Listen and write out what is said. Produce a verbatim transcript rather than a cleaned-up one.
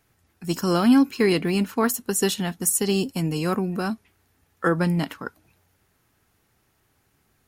The colonial period reinforced the position of the city in the Yoruba urban network.